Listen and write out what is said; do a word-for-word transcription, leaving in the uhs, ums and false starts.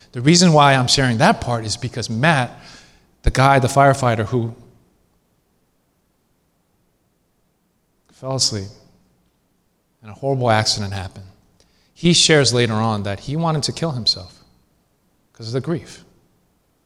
The reason why I'm sharing that part is because Matt, the guy, the firefighter who fell asleep and a horrible accident happened, he shares later on that he wanted to kill himself because of the grief.